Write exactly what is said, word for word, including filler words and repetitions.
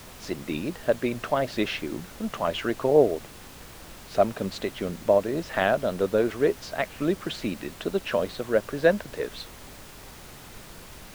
indeed, had been twice issued and twice recalled. Some constituent bodies had, under those writs, actually proceeded to the choice of representatives.